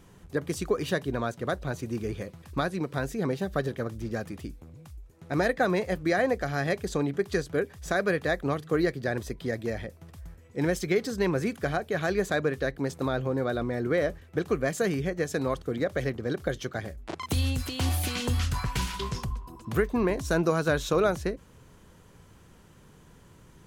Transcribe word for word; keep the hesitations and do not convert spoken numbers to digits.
जब किसी को इशा की नमाज के बाद फांसी दी गई है। माजी में फांसी हमेशा फजर के वक्त दी जाती थी। अमेरिका में एफ बी आई ने कहा है कि सोनी पिक्चर्स पर साइबर अटैक नॉर्थ कोरिया की जानिब से किया गया है। इन्वेस्टिगेटर्स ने मजीद कहा कि हालिया साइबर अटैक में इस्तेमाल होने वाला मेलवेयर बिल्कुल वैसा ही है जैसे नॉर्थ कोरिया पहले डेवलप कर चुका है। ब्रिटेन में सन दो हज़ार सोलह से